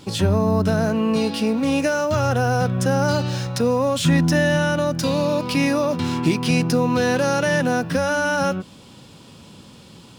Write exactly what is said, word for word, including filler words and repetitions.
冗談に君が笑った。どうしてあの時を引き止められなかった。